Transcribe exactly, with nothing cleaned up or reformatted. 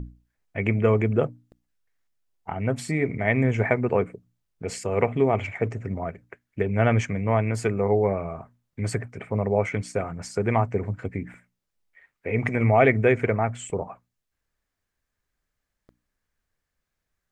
اجيب ده واجيب ده. عن نفسي مع اني مش بحب الايفون، بس هروح له علشان حته المعالج، لان انا مش من نوع الناس اللي هو ماسك التليفون اربعة وعشرين ساعه، انا استخدم على التليفون خفيف، فيمكن المعالج ده يفرق معاك في السرعه.